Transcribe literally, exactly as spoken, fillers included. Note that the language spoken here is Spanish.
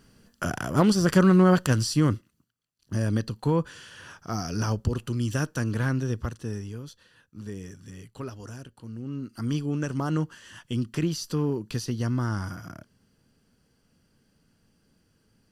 uh, vamos a sacar una nueva canción. Uh, me tocó uh, la oportunidad tan grande de parte de Dios de, de colaborar con un amigo, un hermano en Cristo que se llama